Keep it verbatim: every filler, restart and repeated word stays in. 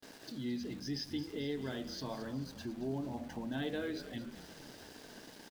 Use existing air raid sirens to warn of tornadoes and